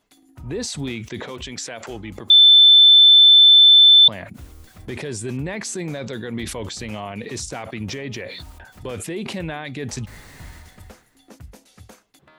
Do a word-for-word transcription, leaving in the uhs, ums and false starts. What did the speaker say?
This week, the coaching staff will be prepared to plan, because the next thing that they're going to be focusing on is stopping J J. But if they cannot get to